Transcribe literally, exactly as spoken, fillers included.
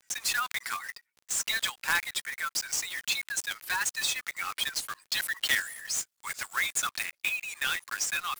and shopping cart. Schedule package pickups and see your cheapest and fastest shipping options from different carriers with rates up to eighty-nine percent off